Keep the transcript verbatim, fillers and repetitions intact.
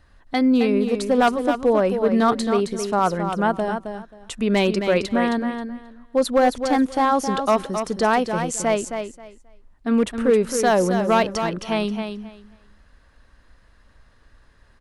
and knew that the love of a boy who would not leave his father and mother to be made a great man was worth ten thousand offers to die for his sake, and would prove so when the right time came.